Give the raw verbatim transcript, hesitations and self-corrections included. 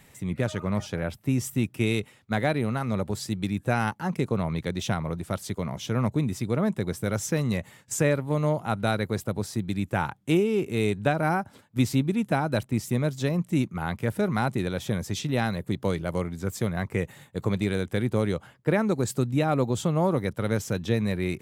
Sì, mi piace conoscere artisti che magari non hanno la possibilità anche economica, diciamolo, di farsi conoscere, no? Quindi sicuramente queste rassegne servono a dare questa possibilità e, e darà visibilità ad artisti emergenti ma anche affermati della scena siciliana, e qui poi la valorizzazione anche eh, come dire del territorio, creando questo dialogo sonoro che attraversa generi